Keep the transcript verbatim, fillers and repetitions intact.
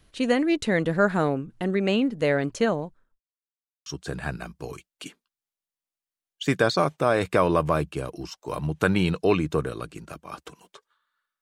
She then returned to her home and remained there until sut sen hännän poikki. Sitä saattaa ehkä olla vaikea uskoa, mutta niin oli todellakin tapahtunut.